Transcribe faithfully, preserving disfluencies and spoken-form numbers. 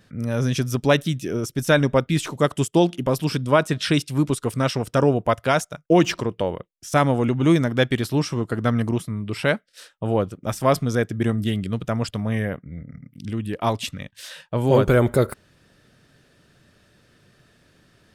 значит, заплатить специальную подписочку «Кактус Толк» и послушать двадцать шесть выпусков нашего второго подкаста. Очень крутого. Сам его люблю, иногда переслушиваю, когда мне грустно на душе. Вот. А с вас мы за это берем деньги. Ну, потому что мы люди алчные. Вот. Он прям как...